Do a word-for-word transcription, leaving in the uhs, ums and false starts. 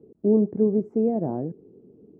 improviserar